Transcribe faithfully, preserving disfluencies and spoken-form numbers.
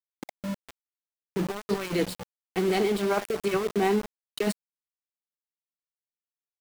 The boy waited, and then interrupted the old man just